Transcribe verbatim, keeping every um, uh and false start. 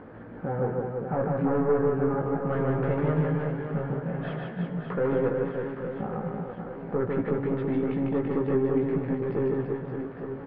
Uh, out of your words, not my own opinion. I pray that uh, where people can be convicted, they will be convicted.